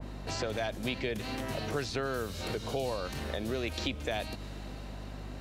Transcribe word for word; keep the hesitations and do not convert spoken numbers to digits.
so that we could preserve the core and really keep that